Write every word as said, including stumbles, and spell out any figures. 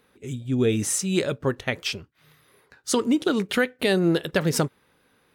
a U A C protection. So neat little trick, and definitely something